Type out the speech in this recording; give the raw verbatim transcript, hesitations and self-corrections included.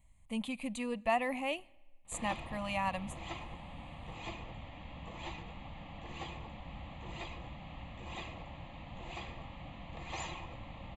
Think you could do it better, hey? Snapped Curly Adams.